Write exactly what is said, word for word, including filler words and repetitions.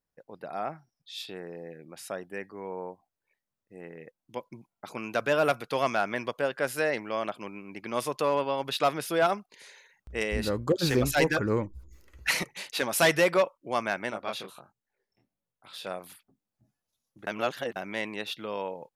הודעה שמסיידגו, בוא, אנחנו נדבר עליו בתור המאמן בפרק הזה, אם לא אנחנו נגנוז אותו בשלב מסוים. לא גוזים פה כלום. שמסיידגו הוא המאמן הבא שלך. עכשיו, במלך המאמן יש לו